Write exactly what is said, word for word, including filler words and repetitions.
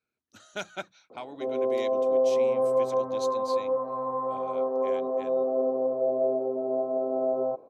How are we going to be able to achieve physical distancing uh, and, and